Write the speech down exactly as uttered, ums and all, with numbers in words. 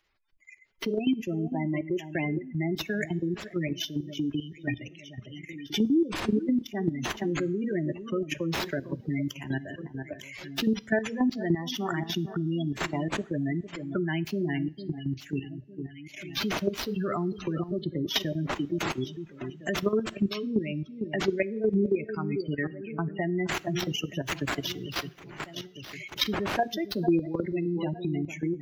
Today I'm joined by my good friend, mentor, and inspiration, Judy Reddick. Judy is a seasoned feminist and is a leader in the pro-choice struggle here in Canada. She was president of the National Action Committee on the Status of Women from nineteen ninety to ninety-three. She's hosted her own political debate show on C B C, as well as continuing as a regular media commentator on feminist and social justice issues. She's the subject of the award-winning documentary